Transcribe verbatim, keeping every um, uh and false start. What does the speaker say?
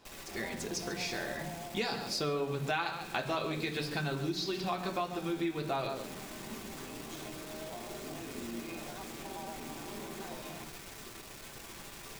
experiences for sure. Yeah, so with that, I thought we could just kind of loosely talk about the movie without...